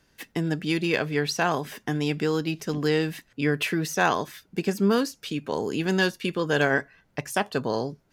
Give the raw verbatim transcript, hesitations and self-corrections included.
in the beauty of yourself and the ability to live your true self. Because most people, even those people that are acceptable